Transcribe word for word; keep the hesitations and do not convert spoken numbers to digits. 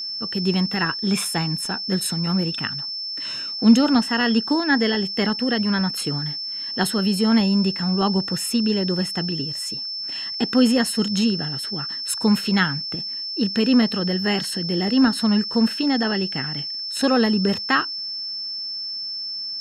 che diventerà l'essenza del sogno americano. Un giorno sarà l'icona della letteratura di una nazione. La sua visione indica un luogo possibile dove stabilirsi. È poesia sorgiva la sua, sconfinante. Il perimetro del verso e della rima sono il confine da valicare. Solo la libertà